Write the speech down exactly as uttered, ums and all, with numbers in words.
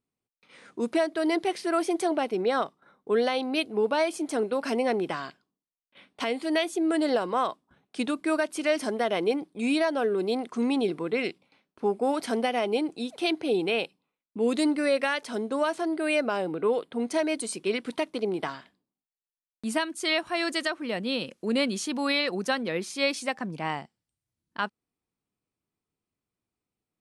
우편 또는 팩스로 신청받으며 온라인 및 모바일 신청도 가능합니다. 단순한 신문을 넘어 기독교 가치를 전달하는 유일한 언론인 국민일보를 보고 전달하는 이 캠페인에 모든 교회가 전도와 선교의 마음으로 동참해 주시길 부탁드립니다. 이삼칠 화요제자 훈련이 오는 이십오일 오전 열 시에 시작합니다.